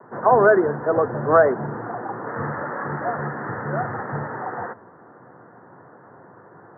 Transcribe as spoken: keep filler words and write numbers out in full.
Already it looks great.